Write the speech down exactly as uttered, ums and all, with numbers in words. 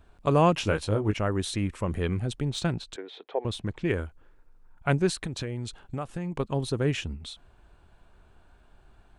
A large letter which I received from him has been sent to Sir Thomas Maclear, and this contains nothing but observations.